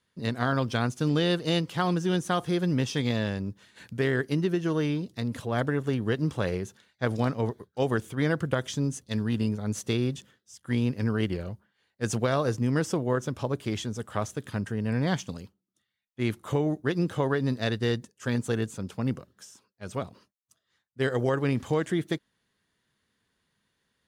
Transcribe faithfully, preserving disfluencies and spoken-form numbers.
and Arnold Johnston live in Kalamazoo and South Haven, Michigan. Their individually and collaboratively written plays have won over, over three hundred productions and readings on stage, screen, and radio, as well as numerous awards and publications across the country and internationally. They've co-written, co-written, and edited, translated some twenty books as well. Their award-winning poetry, fiction,